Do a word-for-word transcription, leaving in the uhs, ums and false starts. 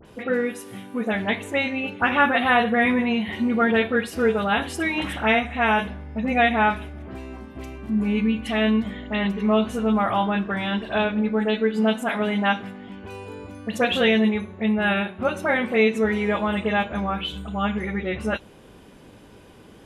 diapers with our next baby. I haven't had very many newborn diapers for the last three. I've had, I think I have maybe ten, and most of them are all one brand of newborn diapers, and that's not really enough, especially in the new in the postpartum phase where you don't want to get up and wash laundry every day. So that